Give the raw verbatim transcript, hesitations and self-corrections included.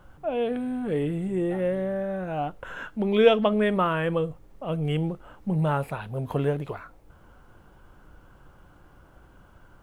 เอ้ยมึงเลือกบ้างได้ไหมมึงเอางี้มึงมาสายมึงคนเลือกดีกว่า